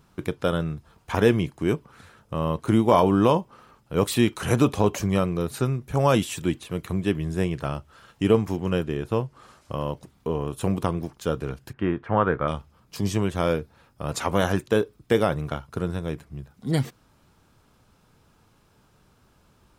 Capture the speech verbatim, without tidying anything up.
좋겠다는 바람이 있고요. 어, 그리고 아울러 역시 그래도 더 중요한 것은 평화 이슈도 있지만 경제 민생이다. 이런 부분에 대해서 어, 어, 정부 당국자들, 특히 청와대가 중심을 잘 어, 잡아야 할 때, 때가 아닌가 그런 생각이 듭니다. 네.